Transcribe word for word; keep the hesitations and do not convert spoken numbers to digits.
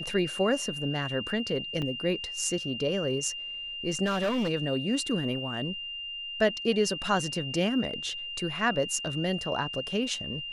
Three-fourths of the matter printed in the great city dailies is not only of no use to anyone, but it is a positive damage to habits of mental application